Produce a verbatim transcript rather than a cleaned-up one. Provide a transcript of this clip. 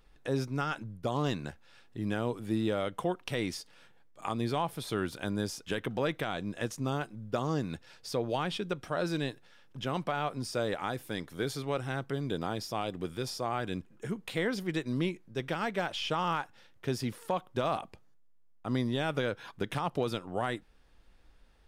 is not done. You know, the uh, court case on these officers and this Jacob Blake guy, it's not done. So why should the president jump out and say, I think this is what happened and I side with this side? And who cares if he didn't meet? The guy got shot because he fucked up. I mean, yeah, the, the cop wasn't right